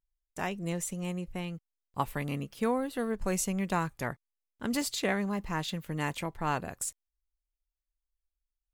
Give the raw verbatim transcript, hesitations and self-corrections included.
diagnosing anything, offering any cures, or replacing your doctor. I'm just sharing my passion for natural products.